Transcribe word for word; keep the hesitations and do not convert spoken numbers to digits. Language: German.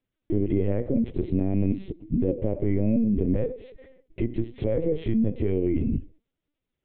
Über die Herkunft des Namens der Papillon de Metz gibt es zwei verschiedene Theorien.